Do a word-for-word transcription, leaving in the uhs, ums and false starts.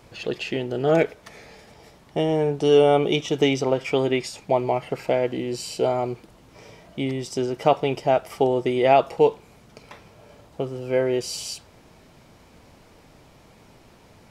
Actually tune the note. And um, each of these electrolytics, one microfarad, is um, used as a coupling cap for the output of the various